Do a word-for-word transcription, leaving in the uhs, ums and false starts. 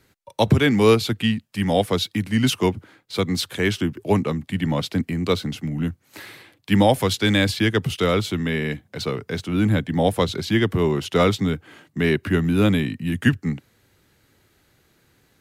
og på den måde så give Dimorphos et lille skub, så dens kredsløb rundt om Didymos, den ændres en smule. Dimorphos, den er cirka på størrelse med, altså asteroiden her, Dimorphos, er cirka på størrelsen med pyramiderne i Egypten.